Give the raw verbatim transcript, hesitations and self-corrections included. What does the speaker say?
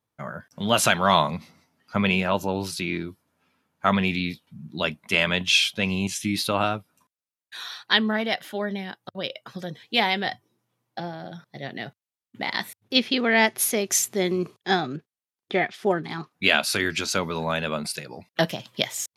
Or unless I'm wrong, how many health levels do you? How many do you like damage thingies do you still have? I'm right at four now. Oh, wait, hold on. Yeah, I'm at. Uh, I don't know math. If you were at six, then um, you're at four now. Yeah, so you're just over the line of unstable. Okay. Yes.